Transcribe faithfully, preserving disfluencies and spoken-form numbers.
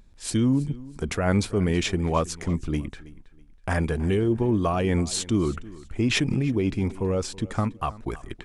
Soon the transformation was complete, and a noble lion stood patiently waiting for us to come up with it.